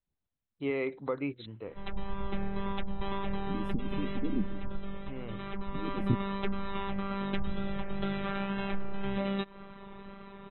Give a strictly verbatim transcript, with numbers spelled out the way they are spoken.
ये एक बड़ी हिंट है। हम्म